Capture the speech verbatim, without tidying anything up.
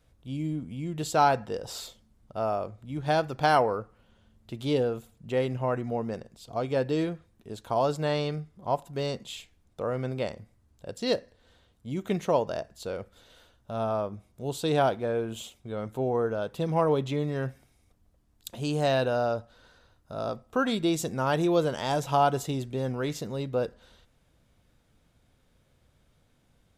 You you decide this. Uh, you have the power to give Jaden Hardy more minutes. All you got to do is call his name off the bench, throw him in the game. That's it. You control that. So um, we'll see how it goes going forward. Uh, Tim Hardaway Junior, he had a, a pretty decent night. He wasn't as hot as he's been recently, but